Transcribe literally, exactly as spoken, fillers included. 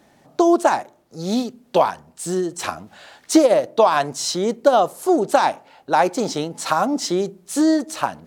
都在以短资长，借短期的负债来进行长期资产